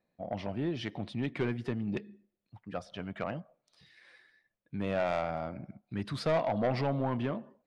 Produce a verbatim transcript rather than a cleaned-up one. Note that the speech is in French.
en janvier, j'ai continué que la vitamine D. Donc, c'est déjà mieux que rien. Mais, euh, mais tout ça en mangeant moins bien,